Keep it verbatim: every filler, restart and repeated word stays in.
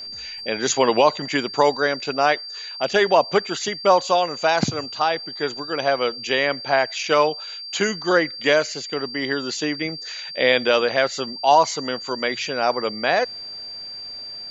And I just want to welcome you to the program tonight. I tell you what, put your seatbelts on and fasten them tight because we're going to have a jam-packed show. Two great guests that's going to be here this evening, and uh, they have some awesome information. I would imagine